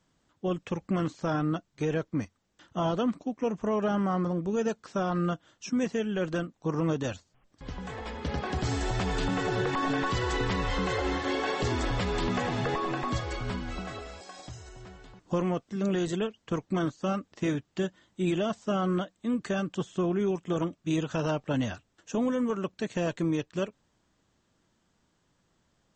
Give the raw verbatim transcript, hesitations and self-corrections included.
ol Türkmenistan'a gerekmi? Adam hukukları programmamyzyň bu gedek kysanyny şu meselelerden gurrun ederiz. Hormatly dinleyijiler, Türkmenistan Tewitde ýyla sanyny imkan tutsaly ýurtlaryň biri hasaplanýar. Şoň bilen birlikde häkimiýetler